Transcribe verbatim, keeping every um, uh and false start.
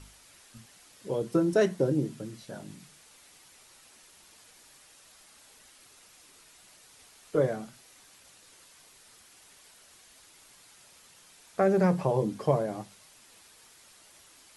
我正在等你分享。对啊，但是他跑很快啊。